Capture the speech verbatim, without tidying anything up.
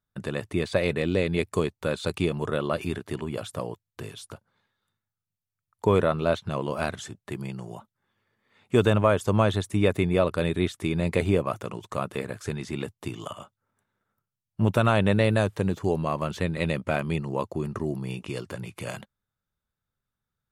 Telehtiessä edelleen ja koittaessa kiemurella irti lujasta otteesta. Koiran läsnäolo ärsytti minua, joten vaistomaisesti jätin jalkani ristiin enkä hievahtanutkaan tehdäkseni sille tilaa. Mutta nainen ei näyttänyt huomaavan sen enempää minua kuin ruumiin kieltänikään.